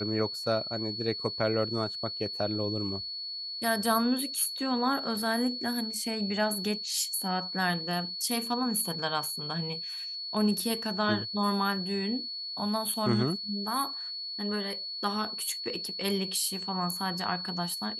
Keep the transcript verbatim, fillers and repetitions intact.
mi yoksa hani direkt hoparlörden açmak yeterli olur mu? Ya canlı müzik istiyorlar. Özellikle hani şey biraz geç saatlerde şey falan istediler aslında. Hani on ikiye kadar Hı normal düğün. Ondan hı. Hı. sonrasında hani böyle daha küçük bir ekip elli kişi falan sadece arkadaşlar